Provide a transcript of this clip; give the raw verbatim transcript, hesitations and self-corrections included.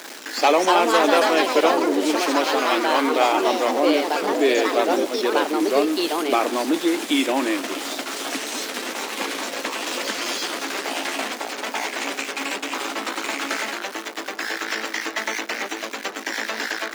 سلام و عرض ادب و احترام حضور شما شنوندگان و همراهان خوب برنامه ایران برنامه ایران امروز.